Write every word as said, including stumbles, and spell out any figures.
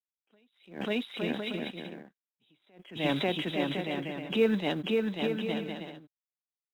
Place here, place here, here. He said to them, he said to them, give them, give them, give them.